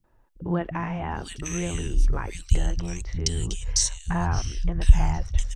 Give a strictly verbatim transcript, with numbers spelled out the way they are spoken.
what I have really like dug into um, in the past